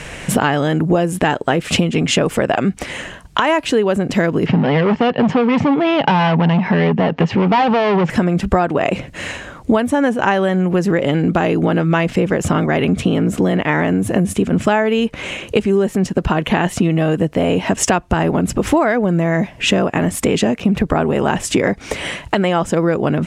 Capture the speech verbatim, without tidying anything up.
Island was that life-changing show for them. I actually wasn't terribly familiar with it until recently uh, when I heard that this revival was coming to Broadway. Once on This Island was written by one of my favorite songwriting teams, Lynn Ahrens and Stephen Flaherty. If you listen to the podcast, you know that they have stopped by once before when their show Anastasia came to Broadway last year. And they also wrote one of